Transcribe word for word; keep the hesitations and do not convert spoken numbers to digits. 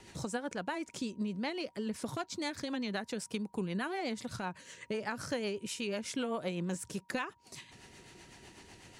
חוזרת לבית, כי נדמה לי, לפחות שני אחים אני יודעת שעוסקים בקולינריה, יש לך אח שיש לו מזקיקה,